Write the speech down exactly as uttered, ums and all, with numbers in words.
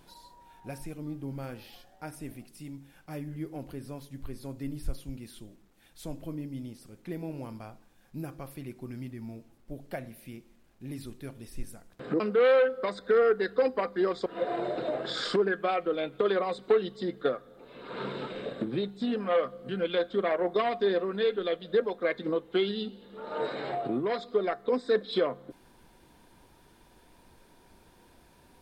La cérémonie d'hommage à ces victimes a eu lieu en présence du président Denis Sassou Nguesso. Son premier ministre, Clément Mwamba, n'a pas fait l'économie des mots pour qualifier les auteurs de ces actes. Deux, parce que des compatriotes sont sous les balles de l'intolérance politique, victimes d'une lecture arrogante et erronée de la vie démocratique de notre pays, lorsque la conception